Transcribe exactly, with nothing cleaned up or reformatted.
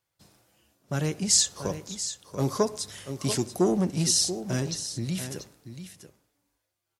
Maar hij is God. Een God die gekomen is uit liefde.